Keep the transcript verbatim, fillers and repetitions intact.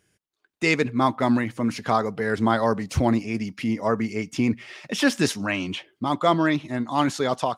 David Montgomery from the Chicago Bears, my R B twenty A D P, R B eighteen. It's just this range. Montgomery, and honestly, I'll talk